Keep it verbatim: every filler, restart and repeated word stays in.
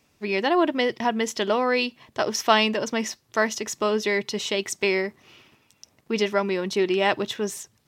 every year. Then I would have mi- had Miss Delorey. That was fine. That was my first exposure to Shakespeare. We did Romeo and Juliet, which was